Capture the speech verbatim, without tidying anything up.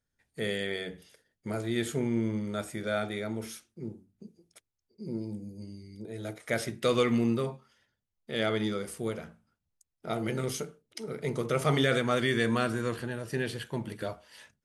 Eh, Madrid es una ciudad, digamos, mm, mm, en la que casi todo el mundo eh, ha venido de fuera. Al menos eh, encontrar familias de Madrid de más de dos generaciones es complicado.